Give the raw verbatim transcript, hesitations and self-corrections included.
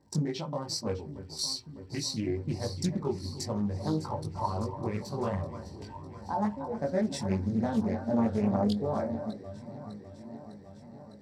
to measure ice levels. This year he had difficulty telling the helicopter pilot where to land. Eventually he landed, and I didn't know why.